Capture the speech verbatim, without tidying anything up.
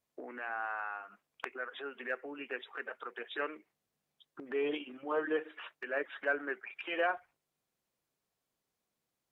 una declaración de utilidad pública y sujeta a expropiación de inmuebles de la ex Galme Pesquera,